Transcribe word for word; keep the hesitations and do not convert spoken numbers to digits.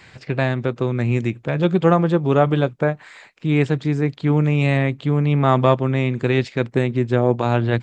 आज के टाइम पे तो नहीं दिखता है, जो कि थोड़ा मुझे बुरा भी लगता है कि ये सब चीजें क्यों नहीं है, क्यों नहीं माँ बाप उन्हें इनकरेज करते हैं कि जाओ बाहर जाके